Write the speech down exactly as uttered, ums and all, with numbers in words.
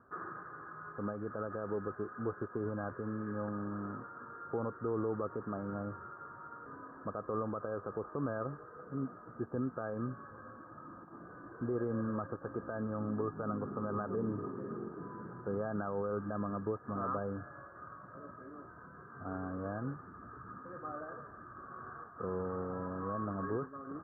So maigi talaga bubusisihin natin yung punot dulo bakit maingay. Makatulong ba tayo sa customer, at the same time hindi rin masasakitan yung bulsa ng customer natin. So yan, na-weld na mga boss, mga bay. Ayan. So yan mga boss.